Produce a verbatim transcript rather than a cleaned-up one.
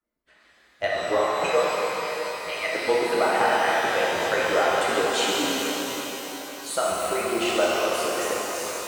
At Rock Hill. And the book is about how to activate and break your out to achieve some freakish level of success.